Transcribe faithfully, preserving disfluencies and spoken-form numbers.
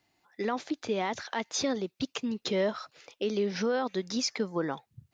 L'amphithéâtre attire les pique-niqueurs et les joueurs de disques volants.